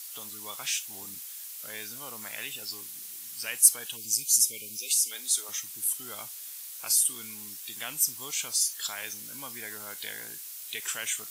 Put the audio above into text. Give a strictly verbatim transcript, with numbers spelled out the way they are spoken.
dann so überrascht wurden. Weil, sind wir doch mal ehrlich, also seit zweitausendsiebzehn, zweitausendsechzehn, wenn nicht sogar schon viel früher, hast du in den ganzen Wirtschaftskreisen immer wieder gehört, der, der Crash wird